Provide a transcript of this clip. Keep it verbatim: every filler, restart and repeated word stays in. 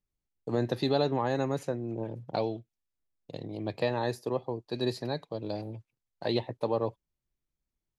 طب انت في بلد معينة مثلا، او يعني مكان عايز تروح وتدرس هناك، ولا اي حتة بره؟